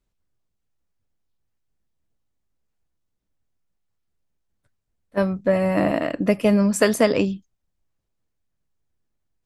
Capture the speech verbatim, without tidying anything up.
طب آه، ده كان مسلسل ايه؟